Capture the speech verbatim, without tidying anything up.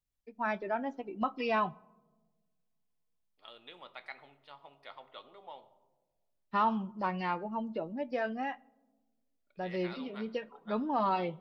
cái khoai chỗ đó nó sẽ bị mất đi không? Ừ, nếu mà ta canh không cho không không chuẩn đúng không? Không, đằng nào cũng không chuẩn hết trơn á. Tại Vậy vì hả, ví dụ lúc nào như cho, lúc nào đúng rồi.